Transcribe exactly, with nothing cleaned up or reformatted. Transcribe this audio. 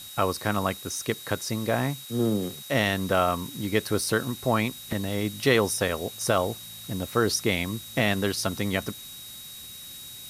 I was kind of like the skip cutscene guy. Mm. And um, you get to a certain point in a jail cell, cell in the first game, and there's something you have to